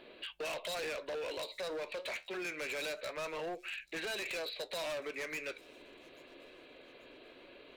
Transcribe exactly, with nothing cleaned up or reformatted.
وأعطائه ضوء الأخضر وفتح كل المجالات أمامه. لذلك استطاع بنيامين